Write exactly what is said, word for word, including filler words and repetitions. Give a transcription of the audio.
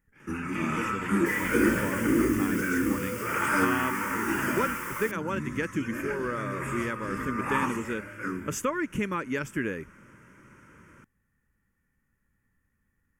Thing I wanted to get to before uh, we have our thing with Dan, it was a, a story came out yesterday